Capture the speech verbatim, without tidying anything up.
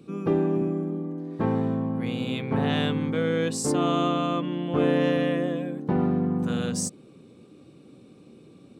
Remember somewhere the